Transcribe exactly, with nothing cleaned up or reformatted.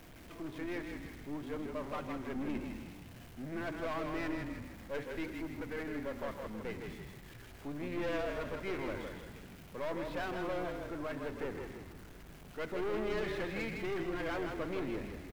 Înțelegi, uzăm păcat din zămini, naturalment estic completament d'acord amb ells. Podia repetir-les, però em sembla que no ho haig de fer. Catalunya s'ha dit que és una gran família.